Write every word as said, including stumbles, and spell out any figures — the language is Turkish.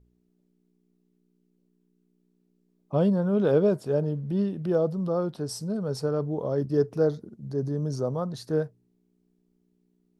Aynen öyle, evet. Yani bir bir adım daha ötesine, mesela bu aidiyetler dediğimiz zaman işte